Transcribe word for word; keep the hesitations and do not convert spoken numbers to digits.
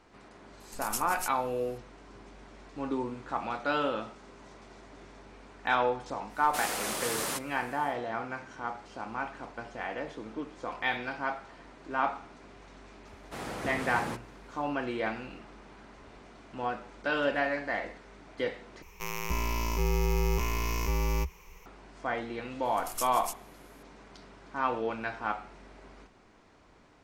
สามารถเอาโมดูลขับมอเตอร์ แอล สองเก้าแปด เอ็ม ไปใช้งานได้แล้วนะครับสามารถขับกระแสได้ ศูนย์จุดสอง แอมป์นะครับรับแรงดันเข้ามาเลี้ยงมอเตอร์ได้ตั้งแต่เจ็ดไฟเลี้ยงบอร์ดก็ห้าโวลต์นะครับ